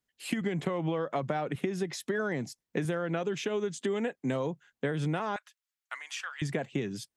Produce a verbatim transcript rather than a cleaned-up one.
Jürgen Tobler about his experience. Is there another show that's doing it? No, there's not. I mean, sure, he's got his,